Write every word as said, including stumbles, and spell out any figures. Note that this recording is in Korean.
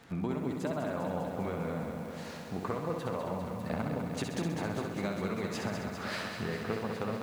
뭐 이런 거 있잖아요. 보면은 뭐 그런 것처럼 하는 거 집중 단속 기간 뭐 이런 거 있잖아요. 예, 그런 것처럼